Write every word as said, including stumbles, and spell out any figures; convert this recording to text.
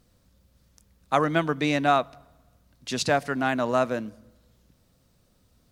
I remember being up just after nine eleven